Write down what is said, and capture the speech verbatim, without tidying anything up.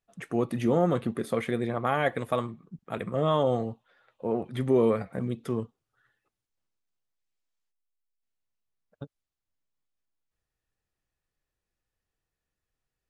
tipo, outro idioma, que o pessoal chega da Dinamarca, não fala alemão, ou de boa, é muito.